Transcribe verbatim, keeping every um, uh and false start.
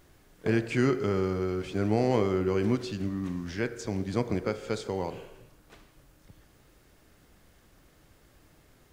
et que euh, finalement euh, le remote il nous jette en nous disant qu'on n'est pas fast forward.